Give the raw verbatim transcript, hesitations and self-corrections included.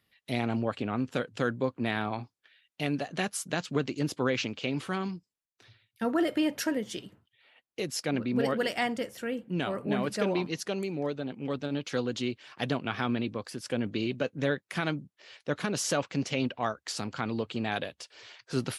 and I'm working on the thir- third book now. And th- that's that's where the inspiration came from. Oh, will it be a trilogy? It's going to be will more. It, will it end at three? No, or, no, it's going to be it's going to be more than more than a trilogy. I don't know how many books it's going to be, but they're kind of they're kind of self-contained arcs. I'm kind of looking at it because the